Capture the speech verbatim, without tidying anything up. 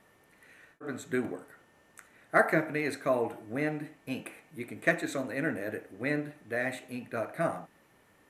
Turbines do work. Our company is called Wind Incorporated. You can catch us on the internet at wind dash inc dot com.